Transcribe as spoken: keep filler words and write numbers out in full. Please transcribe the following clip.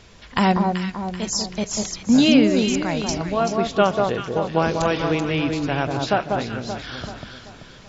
Um, um, it's, it's new, it's great. And why have we started it? Why, why do we need to have the saplings?